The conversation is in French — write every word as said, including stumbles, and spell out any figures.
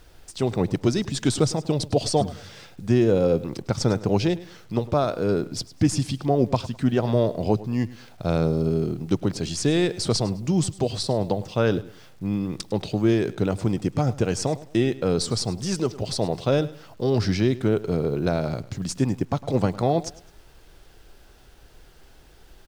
Questions qui ont été posées, puisque soixante et onze pour cent des euh, personnes interrogées n'ont pas euh, spécifiquement ou particulièrement retenu euh, de quoi il s'agissait. soixante-douze pour cent d'entre elles mm, ont trouvé que l'info n'était pas intéressante et euh, soixante-dix-neuf pour cent d'entre elles ont jugé que euh, la publicité n'était pas convaincante.